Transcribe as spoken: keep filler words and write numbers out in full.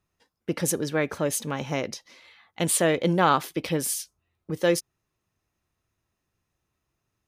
because it was very close to my head. And so enough because with those